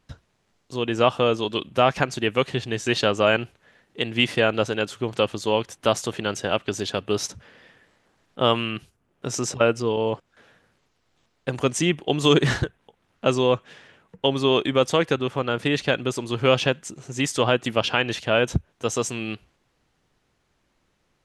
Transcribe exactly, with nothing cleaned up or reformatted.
so die Sache, so du, da kannst du dir wirklich nicht sicher sein, inwiefern das in der Zukunft dafür sorgt, dass du finanziell abgesichert bist. Ähm, Es ist halt so, im Prinzip, umso, also umso überzeugter du von deinen Fähigkeiten bist, umso höher schätzt, siehst du halt die Wahrscheinlichkeit, dass das ein